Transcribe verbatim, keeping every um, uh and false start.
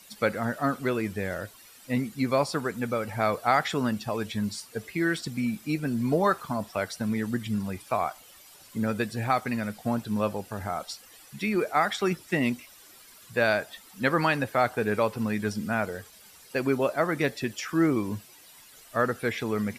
but aren't, aren't really there. And you've also written about how actual intelligence appears to be even more complex than we originally thought, you know, that's happening on a quantum level, perhaps. Do you actually think that, never mind the fact that it ultimately doesn't matter, that we will ever get to true artificial or mechanical